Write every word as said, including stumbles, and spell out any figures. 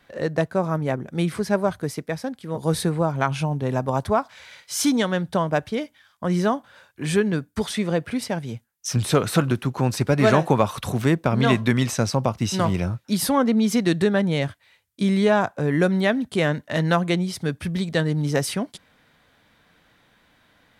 euh, d'accord amiable. Mais il faut savoir que ces personnes qui vont recevoir l'argent des laboratoires signent en même temps un papier en disant « je ne poursuivrai plus Servier ». C'est une solde de tout compte. Ce n'est pas des voilà. gens qu'on va retrouver parmi non. les deux mille cinq cents parties civiles. Hein. Ils sont indemnisés de deux manières. Il y a euh, l'Omniam, qui est un, un organisme public d'indemnisation.